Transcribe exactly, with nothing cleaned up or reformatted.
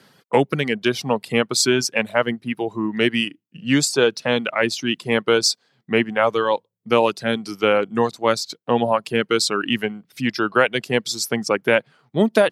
opening additional campuses and having people who maybe used to attend I Street campus, maybe now they're they'll attend the Northwest Omaha campus or even future Gretna campuses, things like that. Won't that